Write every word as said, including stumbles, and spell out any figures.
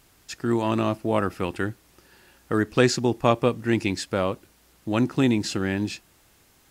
screw on-off water filter, a replaceable pop-up drinking spout, one cleaning syringe,